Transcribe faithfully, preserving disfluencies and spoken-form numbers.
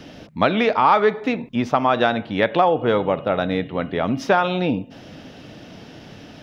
మళ్ళీ ఆ వ్యక్తి ఈ సమాజానికి ఎట్లా ఉపయోగపడతాడనేటువంటి అంశాలని